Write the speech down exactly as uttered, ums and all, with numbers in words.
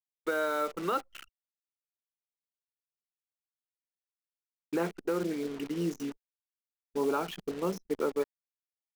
في النصر؟ لعب في الدوري الإنجليزي وما بيلعبش في النصر، يبقى